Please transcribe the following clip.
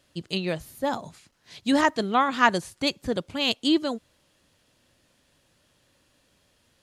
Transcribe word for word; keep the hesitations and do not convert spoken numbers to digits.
in yourself. You have to learn how to stick to the plan, even